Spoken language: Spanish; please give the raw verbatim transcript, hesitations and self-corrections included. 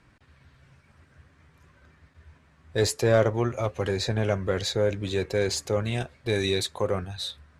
Este árbol aparece en el anverso del billete de Estonia de diez coronas.